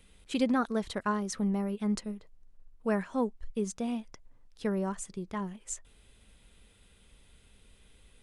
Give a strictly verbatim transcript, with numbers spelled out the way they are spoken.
She did not lift her eyes when Mary entered. Where hope is dead, curiosity dies.